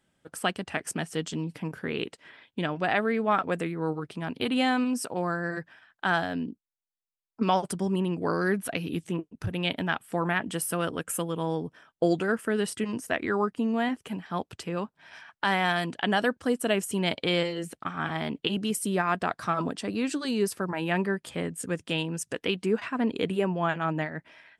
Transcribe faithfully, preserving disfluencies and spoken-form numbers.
looks like a text message, and you can create, you know, whatever you want, whether you were working on idioms or um, multiple meaning words. I think putting it in that format just so it looks a little older for the students that you're working with can help too. And another place that I've seen it is on A B C A dot com, which I usually use for my younger kids with games, but they do have an idiom one on there